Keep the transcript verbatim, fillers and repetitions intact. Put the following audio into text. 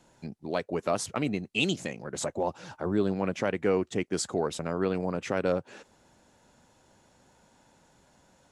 like with us, I mean, in anything, we're just like, well, I really want to try to go take this course, and I really want to try to